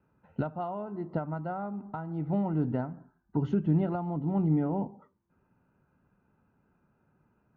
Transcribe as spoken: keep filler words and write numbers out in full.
La parole est à Madame Anne-Yvonne Le Dain pour soutenir l'amendement numéro